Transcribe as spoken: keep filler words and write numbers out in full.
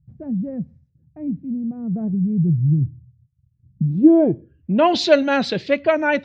sagesse infiniment variée de Dieu. Dieu, non seulement se fait connaître